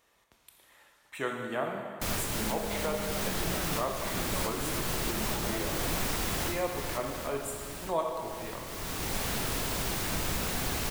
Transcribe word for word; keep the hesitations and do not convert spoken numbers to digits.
Pjöngjang ist die Hauptstadt der Demokratischen Volksrepublik Korea, eher bekannt als Nordkorea.